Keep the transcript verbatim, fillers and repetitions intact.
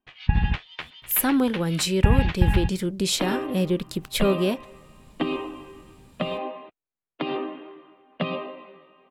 Samuel Wanjiru, David Rudisha, Eliud Kipchoge